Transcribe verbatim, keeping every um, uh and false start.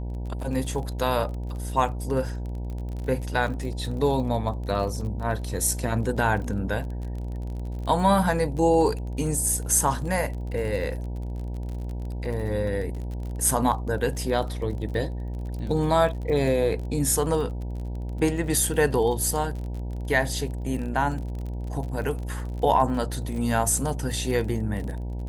hani çok da farklı beklenti içinde olmamak lazım. Herkes kendi derdinde. Ama hani bu ins- sahne e, e, sanatları, tiyatro gibi Evet. bunlar e, insanı belli bir sürede olsa gerçekliğinden koparıp o anlatı dünyasına taşıyabilmeli.